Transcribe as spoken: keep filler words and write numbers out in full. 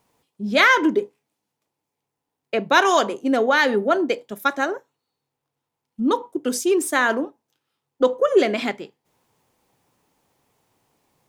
yahdude e barooɗe ina waawi wonde to fatal nokku to Siin Saalum ɗo kulle nehete.